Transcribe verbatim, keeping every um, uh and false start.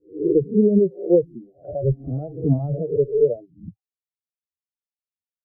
Reciben escocio para estimar su masa corporal.